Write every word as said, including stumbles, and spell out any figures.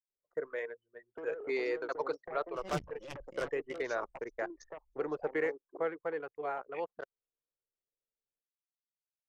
management, che da poco ha stipulato una partnership strategica in Africa. Vorremmo sapere qual, qual è la tua la vostra